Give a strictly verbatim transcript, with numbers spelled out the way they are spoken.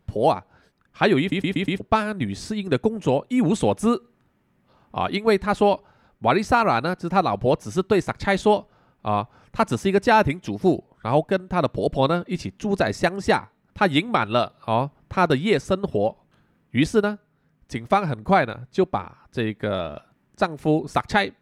婆啊，还有一伴侣适应的工作一无所知啊，因为他说瓦利萨拉呢，就是他老婆，只是对萨蔡说啊，她只是一个家庭主妇，然后跟她的婆婆呢一起住在乡下，她隐瞒了哦她的夜生活。于是呢，警方很快呢就把这个丈夫萨蔡